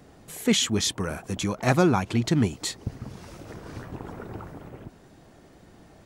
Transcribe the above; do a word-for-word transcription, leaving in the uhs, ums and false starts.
fish whisperer that you're ever likely to meet.